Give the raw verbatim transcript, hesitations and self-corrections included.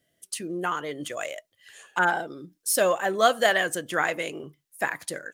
to not enjoy it. Um, so I love that as a driving factor.